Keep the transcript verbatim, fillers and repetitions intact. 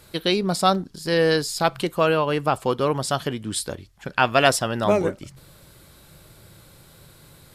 دقیقی مثلا سبک کار آقای وفادار رو مثلا خیلی دوست دارید چون اول از همه نام بله. بردید.